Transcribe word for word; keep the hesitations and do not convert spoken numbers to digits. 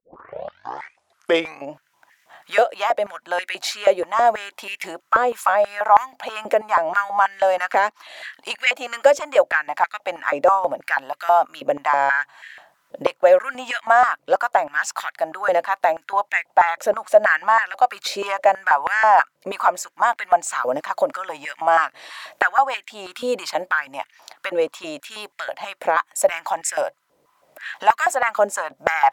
ปิงเยอะแยะไปหมดเลยไปเชียร์อยู่หน้าเวทีถือป้ายไฟร้องเพลงกันอย่างเมามันเลยนะคะอีกเวทีนึงก็เช่นเดียวกันนะคะก็เป็นไอดอลเหมือนกันแล้วก็มีบรรดาเด็กวัยรุ่นนี่เยอะมากแล้วก็แต่งมาสคอตกันด้วยนะคะแต่งตัวแปลกๆสนุกสนานมากแล้วก็ไปเชียร์กันแบบว่ามีความสุขมากเป็นวันเสาร์นะคะคนก็เลยเยอะมากแต่ว่าเวทีที่ดิฉันไปเนี่ยเป็นเวทีที่เปิดให้พระแสดงคอนเสิร์ตแล้วก็แสดงคอนเสิร์ตแบบ